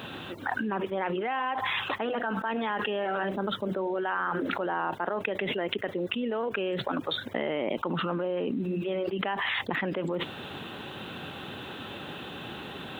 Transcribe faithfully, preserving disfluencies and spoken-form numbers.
de Navidad. Hay una campaña que organizamos junto con la, con la parroquia, que es la de Quítate un kilo, que es, bueno, pues eh, como su nombre bien indica, la gente pues